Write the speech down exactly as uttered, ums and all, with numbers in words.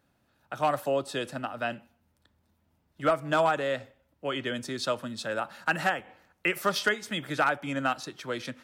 I can't afford to attend that event. You have no idea what you're doing to yourself when you say that. And hey, it frustrates me because I've been in that situation.